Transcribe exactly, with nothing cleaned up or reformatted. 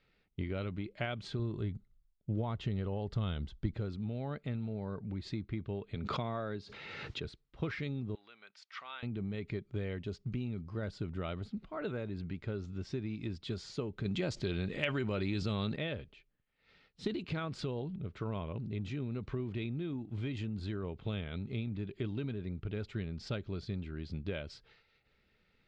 You got to be absolutely watching at all times, because more and more we see people in cars just pushing the limits, trying to make it there, just being aggressive drivers. And part of that is because the city is just so congested and everybody is on edge. City Council of Toronto in June approved a new Vision Zero plan aimed at eliminating pedestrian and cyclist injuries and deaths.